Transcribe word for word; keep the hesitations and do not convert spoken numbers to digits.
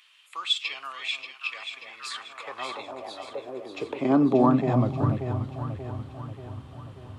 First generation Japanese Canadians, Japan-born immigrant.